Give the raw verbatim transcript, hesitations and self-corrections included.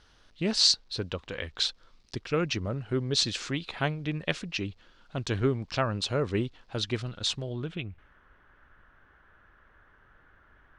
"Yes," said Doctor X, "the clergyman whom Missus Freak hanged in effigy, and to whom Clarence Hervey has given a small living."